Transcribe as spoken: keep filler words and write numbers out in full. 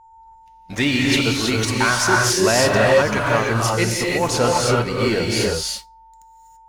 These would have leached acids, lead, and hydrocarbons into the water over the years.